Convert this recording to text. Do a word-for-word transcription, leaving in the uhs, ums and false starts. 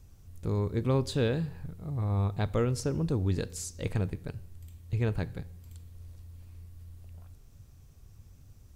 তো এগুলো হচ্ছে অ্যাপারেন্সের মধ্যে উইজেটস, এখানে দেখবেন, এখানে থাকবে।